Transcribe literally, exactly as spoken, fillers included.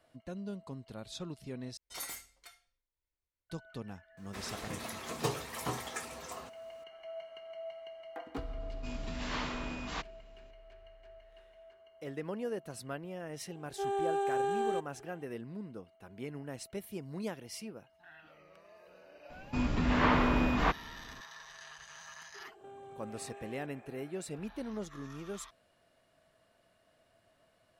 intentando encontrar soluciones, autóctona no desaparece. El demonio de Tasmania es el marsupial carnívoro más grande del mundo, también una especie muy agresiva. Cuando se pelean entre ellos emiten unos gruñidos